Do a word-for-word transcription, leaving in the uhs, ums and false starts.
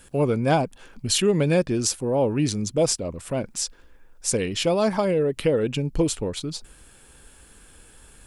More than that, Monsieur Manette is, for all reasons, best out of France. Say, shall I hire a carriage and post-horses?"